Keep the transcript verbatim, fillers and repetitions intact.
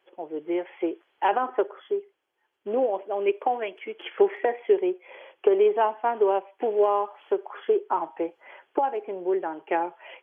Ce qu'on veut dire, c'est avant de se coucher, nous, on, on est convaincus qu'il faut s'assurer que les enfants doivent pouvoir se coucher en paix, pas avec une boule dans le cœur.